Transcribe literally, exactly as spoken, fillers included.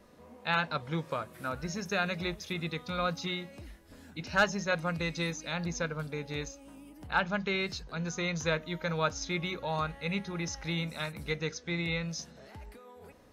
and a blue part. Now this is the Anaglyph three D technology. It has its advantages and disadvantages. Advantage in the sense that you can watch three D on any two D screen and get the experience.